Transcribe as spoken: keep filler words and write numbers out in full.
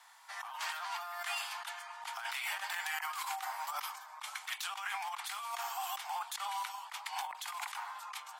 Moto, moto, moto.